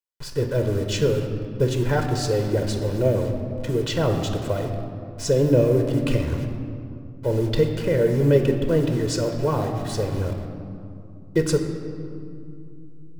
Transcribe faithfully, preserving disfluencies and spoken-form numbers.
if ever it should, that you have to say yes or no to a challenge to fight. Say no if you can. Only take care you make it plain to yourself why you say no. It's a